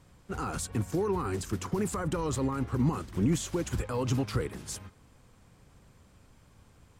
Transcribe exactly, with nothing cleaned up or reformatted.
us in four lines for twenty-five dollars a line per month when you switch with eligible trade-ins.